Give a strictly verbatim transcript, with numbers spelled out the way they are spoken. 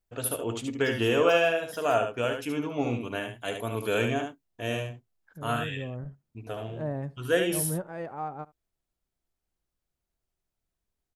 a pessoa- o time perdeu é, sei lá, o pior time do mundo, né? Aí quando ganha, é. É o Ai, melhor. então. É, Mas é é o isso. me- a, a-